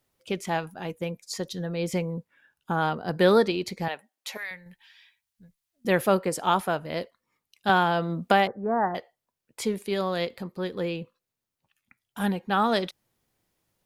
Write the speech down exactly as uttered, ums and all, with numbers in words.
kids have, I think, such an amazing um, ability to kind of turn their focus off of it. Um, but yet to feel it completely unacknowledged.